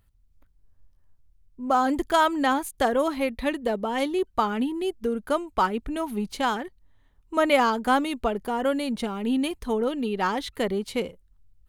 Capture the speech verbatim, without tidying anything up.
બાંધકામના સ્તરો હેઠળ દબાયેલી પાણીની દુર્ગમ પાઈપનો વિચાર મને આગામી પડકારોને જાણીને થોડો નિરાશ કરે છે.